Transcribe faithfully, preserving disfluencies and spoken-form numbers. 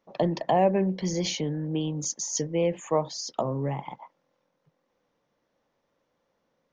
and urban position means severe frosts are rare.